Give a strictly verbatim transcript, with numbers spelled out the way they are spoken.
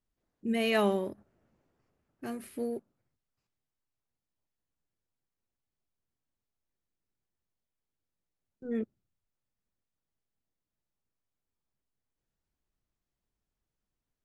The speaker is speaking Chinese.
没有。班夫。嗯。